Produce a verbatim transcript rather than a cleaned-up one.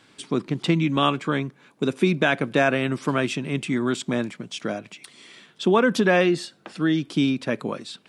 with continued monitoring, with a feedback of data and information into your risk management strategy. So what are today's three key takeaways?